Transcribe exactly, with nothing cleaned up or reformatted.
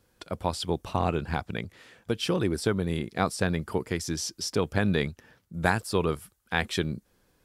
a possible pardon happening. But surely with so many outstanding court cases still pending, that sort of action